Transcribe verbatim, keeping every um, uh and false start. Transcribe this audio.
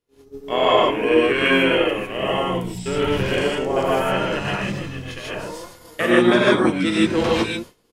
I'm looking, I'm sitting, and then remember,